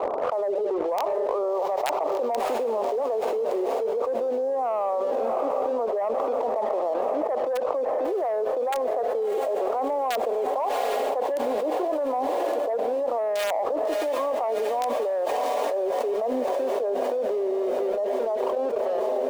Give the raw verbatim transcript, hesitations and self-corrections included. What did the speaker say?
travailler les voix. Euh, on va pas forcément tout démonter, on va essayer de, de redonner un, une touche plus moderne, plus contemporaine. Puis ça peut être aussi, euh, c'est là où ça peut être vraiment intéressant, ça peut être du détournement, c'est-à-dire euh, en récupérant par exemple euh, ces magnifiques queues de, de machines à coudre